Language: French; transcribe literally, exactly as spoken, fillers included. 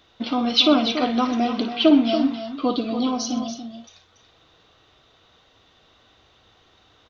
une formation à l'école normale de Pyongyang pour devenir enseignant.